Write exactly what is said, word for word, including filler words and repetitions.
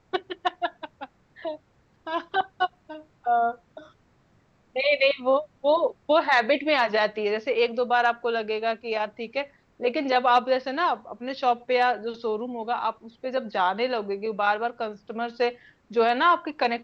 हाँ, नहीं नहीं, वो वो वो हैबिट में आ जाती है। जैसे एक दो बार आपको लगेगा कि यार ठीक है, लेकिन जब आप जैसे ना अपने शॉप पे या जो शोरूम होगा आप उस पे जब जाने लगोगे, बार बार कस्टमर से जो है ना आपकी कनेक्ट